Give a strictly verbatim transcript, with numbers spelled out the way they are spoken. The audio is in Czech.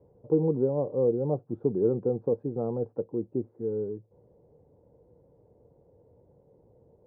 Pojmu dvěma, dvěma způsoby. Jeden ten, co asi známe z takových těch